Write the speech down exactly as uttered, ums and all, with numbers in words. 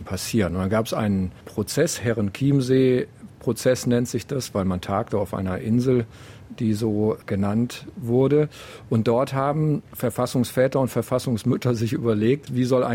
passieren. Und dann gab es einen Prozess, Herrenchiemsee-Prozess nennt sich das, weil man tagte auf einer Insel, die so genannt wurde. Und dort haben Verfassungsväter und Verfassungsmütter sich überlegt, wie soll